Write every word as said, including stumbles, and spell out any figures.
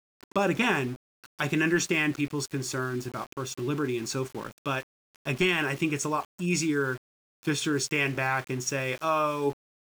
But again, I can understand people's concerns about personal liberty and so forth. But again, I think it's a lot easier just to stand back and say, oh,